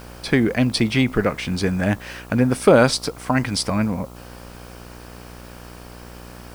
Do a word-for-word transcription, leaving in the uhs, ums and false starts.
two M T G productions in there, and in the first, Frankenstein, what,